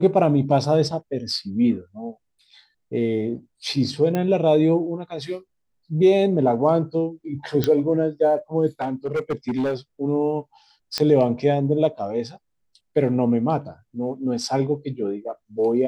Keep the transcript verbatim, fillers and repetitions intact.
que para mí pasa desapercibido, ¿no? Eh, si suena en la radio una canción, bien, me la aguanto, incluso algunas ya como de tanto repetirlas, uno se le van quedando en la cabeza, pero no me mata, no, no es algo que yo diga, voy